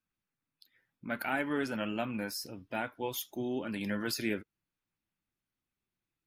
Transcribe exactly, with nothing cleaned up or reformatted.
McIver is an alumnus of Backwell School and the University of